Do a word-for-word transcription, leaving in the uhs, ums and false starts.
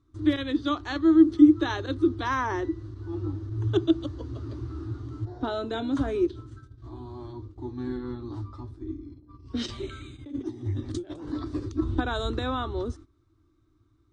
Spanish. Don't ever repeat that. That's bad. ¿Para dónde vamos a ir? A comer la café. ¿Para dónde vamos?